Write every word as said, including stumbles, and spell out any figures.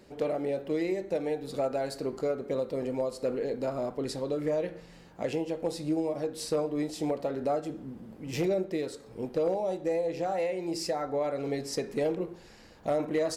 monitoramento e também dos radares trocando pelotão de motos da, da Polícia Rodoviária, a gente já conseguiu uma redução do índice de mortalidade gigantesco. Então a ideia já é iniciar agora no mês de setembro a ampliação